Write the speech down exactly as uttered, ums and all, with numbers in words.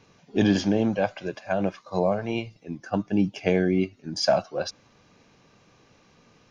It is named after the town of Killarney in Company Kerry in south west.